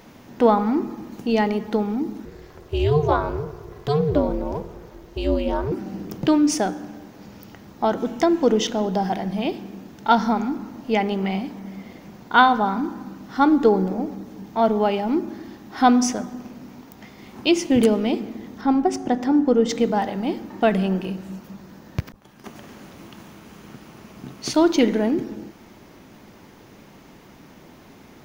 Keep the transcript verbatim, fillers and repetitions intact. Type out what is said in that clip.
त्वम यानी तुम, युवाम तुम दोनों, यूयम तुम सब। और उत्तम पुरुष का उदाहरण है अहम यानी मैं, आवाम हम दोनों और वयम हम सब। इस वीडियो में हम बस प्रथम पुरुष के बारे में पढ़ेंगे। So children,